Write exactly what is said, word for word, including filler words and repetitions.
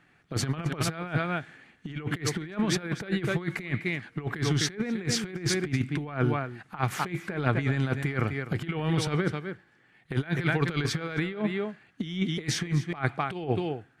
la semana pasada, y lo que estudiamos a detalle fue que lo que sucede en la esfera espiritual afecta la vida en la tierra. Aquí lo vamos a ver. El ángel fortaleció a Darío y eso impactó